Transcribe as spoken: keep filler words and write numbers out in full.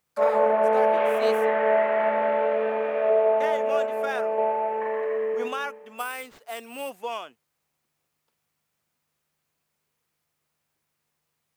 Starting season. Hey, Monty Pharaoh, we mark the minds and move on.